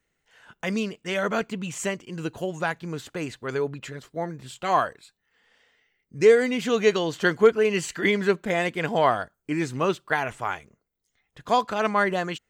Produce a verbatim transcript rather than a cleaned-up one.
I mean, they are about to be sent into the cold vacuum of space where they will be transformed into stars. Their initial giggles turn quickly into screams of panic and horror. It is most gratifying. To call Katamari Damacy